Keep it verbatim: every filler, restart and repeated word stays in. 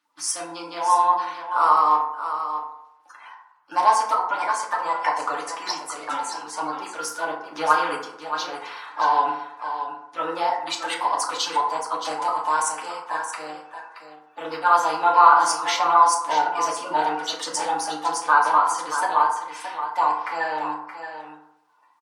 se měnilo, uh, uh, nedá se to úplně asi tak nějak kategoricky říci, ale samotný prostor dělají lidi. Dělají lidi. Uh, uh, pro mě, když trošku odskočím od této otázky, tak, tak pro mě byla zajímavá zkušenost uh, i za tím barem, protože přece jenom jsem tam strávila asi deset let, tak uh,